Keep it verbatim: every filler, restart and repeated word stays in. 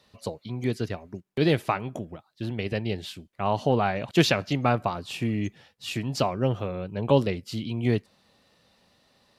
走音乐这条路，有点反骨啦，就是没在念书，然后后来就想尽办法去寻找任何能够累积音乐